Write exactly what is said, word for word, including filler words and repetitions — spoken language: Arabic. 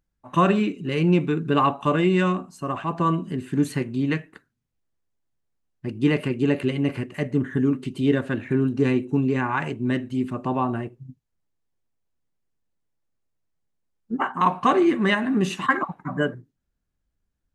عبقري، لاني ب- بالعبقريه صراحه الفلوس هتجيلك هتجيلك هتجيلك لانك هتقدم حلول كتيره، فالحلول دي هيكون ليها عائد مادي، فطبعا هيكون. لا، عبقري يعني مش في حاجه محدده.